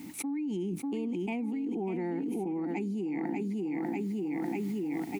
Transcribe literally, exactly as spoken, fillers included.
free in every order for a year, a year, a year, a year, a year.